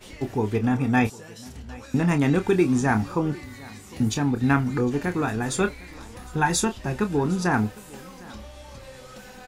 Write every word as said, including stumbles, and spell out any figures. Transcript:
của Việt Nam hiện nay. Ngân hàng Nhà nước quyết định giảm không phần trăm một năm đối với các loại lãi suất. Lãi suất tái cấp vốn giảm